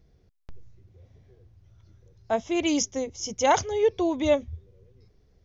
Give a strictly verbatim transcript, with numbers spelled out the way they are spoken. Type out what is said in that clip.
аферисты в сетях на ютубе